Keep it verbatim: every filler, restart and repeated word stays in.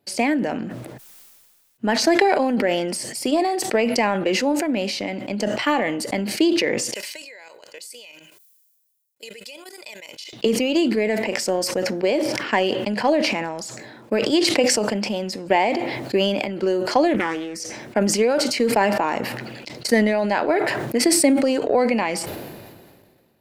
understand them. Much like our own brains, C N Ns break down visual information into patterns and features to figure out what they're seeing. We begin with an image, a three D grid of pixels with width, height, and color channels, where each pixel contains red, green, and blue color values from zero to two fifty-five. To the neural network, this is simply organized